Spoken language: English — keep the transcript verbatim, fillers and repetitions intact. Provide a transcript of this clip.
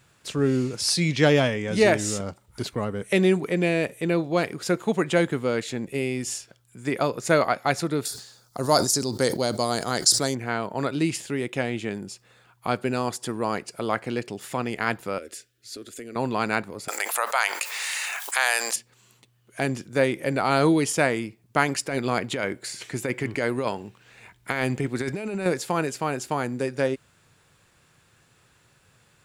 through C J A, as yes. you uh, describe it. And in in a in a way, so Corporate Joker version is the so I, I sort of I write this little bit whereby I explain how on at least three occasions I've been asked to write a, like a little funny advert sort of thing, an online advert or something for a bank, and and they and I always say banks don't like jokes because they could go wrong, and people say no no no it's fine it's fine it's fine they they